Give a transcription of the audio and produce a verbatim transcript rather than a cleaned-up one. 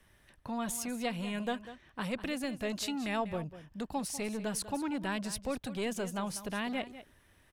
Com a Silvia Renda, a representante em Melbourne do Conselho das Comunidades Portuguesas na Austrália